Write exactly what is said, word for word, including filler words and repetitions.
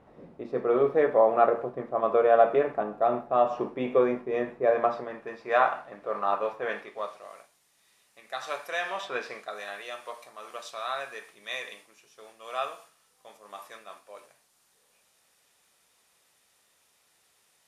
y se produce pues, una respuesta inflamatoria de la piel que alcanza su pico de incidencia de máxima intensidad en torno a doce a veinticuatro horas. En casos extremos se desencadenarían pues, quemaduras solares de primer e incluso segundo grado con formación de ampollas.